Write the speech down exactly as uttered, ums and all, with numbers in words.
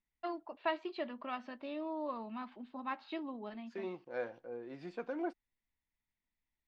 O- faz sentido, o croissant tem o, uma- um formato de lua, né? Então, Sim, é, é, existe até mais